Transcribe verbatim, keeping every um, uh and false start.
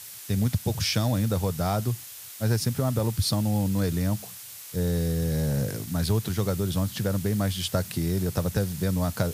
tem muito pouco chão ainda rodado, mas é sempre uma bela opção no, no elenco. É, mas outros jogadores ontem tiveram bem mais destaque que ele. Eu estava até vendo uma,